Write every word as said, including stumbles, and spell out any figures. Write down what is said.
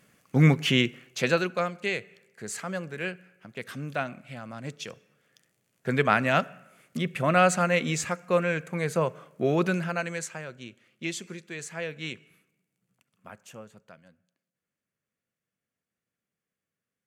묵묵히 제자들과 함께 그 사명들을 함께 감당해야만 했죠. 그런데 만약 이 변화산의 이 사건을 통해서 모든 하나님의 사역이, 예수 그리스도의 사역이 맞춰졌다면